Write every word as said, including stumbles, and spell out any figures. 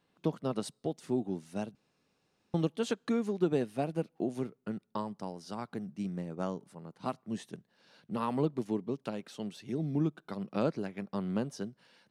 toch naar de spotvogel verder. Ondertussen keuvelden wij verder over een aantal zaken die mij wel van het hart moesten. Namelijk bijvoorbeeld dat ik soms heel moeilijk kan uitleggen aan mensen